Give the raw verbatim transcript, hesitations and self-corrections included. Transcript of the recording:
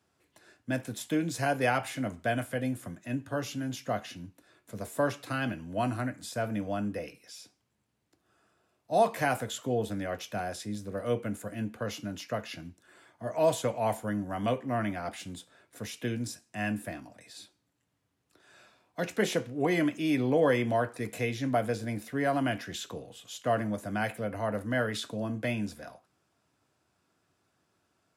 meant that students had the option of benefiting from in-person instruction for the first time in one hundred seventy-one days. All Catholic schools in the Archdiocese that are open for in-person instruction are also offering remote learning options for students and families. Archbishop William E. Lori marked the occasion by visiting three elementary schools, starting with Immaculate Heart of Mary School in Baynesville.